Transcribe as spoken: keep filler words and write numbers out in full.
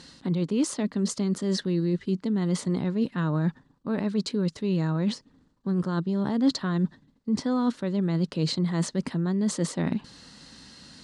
Under these circumstances, we repeat the medicine every hour or every two or three hours, one globule at a time, until all further medication has become unnecessary.